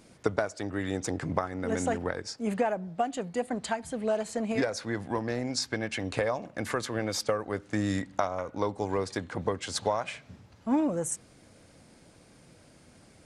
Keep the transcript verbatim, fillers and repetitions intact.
the best ingredients and combine them Looks in like new ways. You've got a bunch of different types of lettuce in here? Yes, we have romaine, spinach, and kale. And first we're going to start with the uh, local roasted kabocha squash. Oh, that's